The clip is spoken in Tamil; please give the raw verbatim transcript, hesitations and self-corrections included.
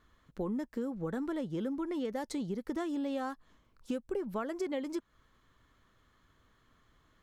பொண்ணுக்கு உடம்புல எலும்புன்னு ஏதாச்சும் இருக்குதா இல்லையா? எப்படி வளைஞ்சு நெளிஞ்சு